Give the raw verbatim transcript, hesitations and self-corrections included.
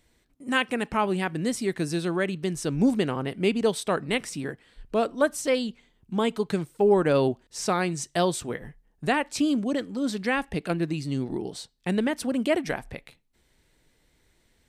Not going to probably happen this year because there's already been some movement on it. Maybe they'll start next year. But let's say Michael Conforto signs elsewhere. That team wouldn't lose a draft pick under these new rules, and the Mets wouldn't get a draft pick.